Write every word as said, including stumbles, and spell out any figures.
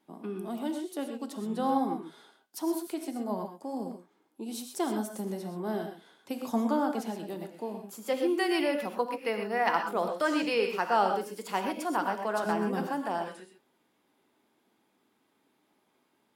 음. 어, 현실적이고 점점 성숙해지는 것 같고 이게 쉽지 않았을 텐데 정말 되게 건강하게 잘 이겨냈고 진짜 힘든 일을 겪었기 때문에 앞으로 어떤 일이 다가와도 진짜 잘 헤쳐나갈 거라고 난 생각한다.